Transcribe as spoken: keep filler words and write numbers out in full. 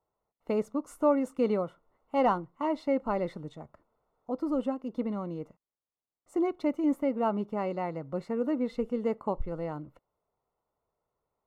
Facebook Stories geliyor. Her an her şey paylaşılacak. otuz Ocak iki bin on yedi. Snapchat'i Instagram hikayelerle başarılı bir şekilde kopyalayan